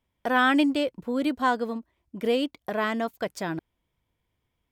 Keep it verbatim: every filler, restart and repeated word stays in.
റാണിന്റെ ഭൂരിഭാഗവും great Rann of കച്ചാണ്.